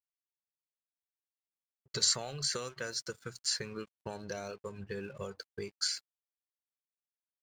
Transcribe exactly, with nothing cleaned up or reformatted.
The song served as the fifth single from the album Lil Earthquakes.